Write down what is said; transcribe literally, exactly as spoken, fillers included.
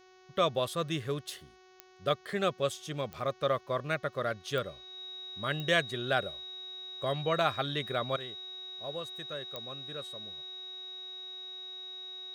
ଉଟ ବସଦୀ ହେଉଛି ଦକ୍ଷିଣ-ପଶ୍ଚିମ ଭାରତର କର୍ଣ୍ଣାଟକ ରାଜ୍ୟର ମାଣ୍ଡ୍ୟା ଜିଲ୍ଲାର କମ୍ବଡାହାଲ୍ଲି ଗ୍ରାମରେ ଅବସ୍ଥିତ ଏକ ମନ୍ଦିର ସମୂହ ।